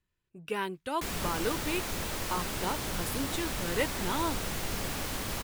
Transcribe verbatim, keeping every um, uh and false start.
گینگٹاک بالو پیٹھ آفتاب کھسن چھ حیرت ناک۔